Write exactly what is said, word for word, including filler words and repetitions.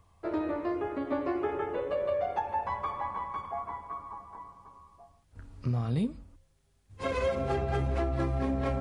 Molim?